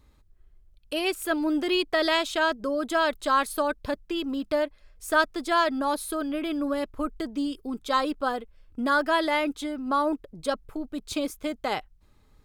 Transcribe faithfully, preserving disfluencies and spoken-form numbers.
एह् समुंदरी तलै शा दो ज्हार चार सौ ठत्ती मीटर सत्त ज्हार नौ सौ नड़िनुए फुट्ट दी ऊँचाई पर नागालैंड च माउंट जपफू पिच्छें स्थित ऐ।